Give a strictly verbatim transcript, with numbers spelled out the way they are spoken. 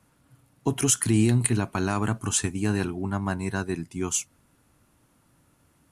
Otros creían que la palabra procedía de alguna manera del dios.